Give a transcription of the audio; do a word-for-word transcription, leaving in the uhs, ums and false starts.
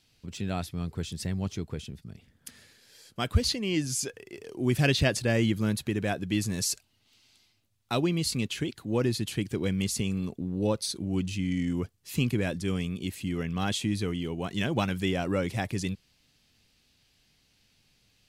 I want you to ask me one question, Sam. What's your question for me? My question is, we've had a chat today. You've learned a bit about the business. Are we missing a trick? What is the trick that we're missing? What would you think about doing if you were in my shoes or you're one, you know, one of the uh, rogue hackers in?